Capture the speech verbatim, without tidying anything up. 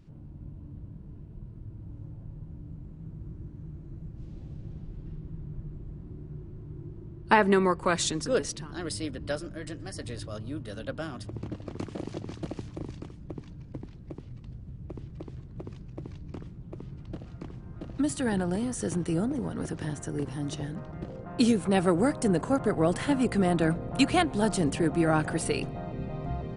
I have no more questions at this time. I received a dozen urgent messages while you dithered about. Mister Ananias isn't the only one with a past to leave Henshan. You've never worked in the corporate world, have you, Commander? You can't bludgeon through bureaucracy.